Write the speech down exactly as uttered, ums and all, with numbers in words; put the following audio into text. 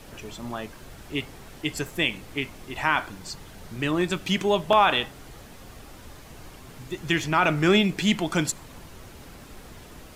I'm like, it it's a thing. It it happens. Millions of people have bought it. There's not a million people cons-